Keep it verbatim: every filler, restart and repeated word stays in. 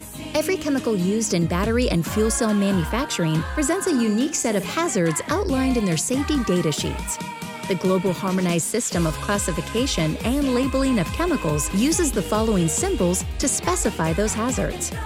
Every chemical used in battery and fuel cell manufacturing presents a unique set of hazards outlined in their safety data sheets. The Global Harmonized System of Classification and Labeling of Chemicals uses the following symbols to specify those hazards.